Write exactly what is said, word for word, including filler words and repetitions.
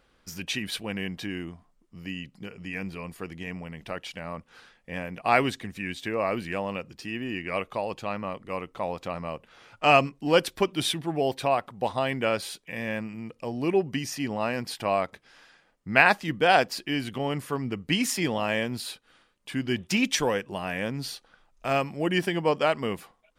as the Chiefs went into the the end zone for the game-winning touchdown. And I was confused, too. I was yelling at the T V, you got to call a timeout, got to call a timeout. Um, let's put the Super Bowl talk behind us and a little B C Lions talk. Matthew Betts is going from the B C Lions to the Detroit Lions. Um, what do you think about that move?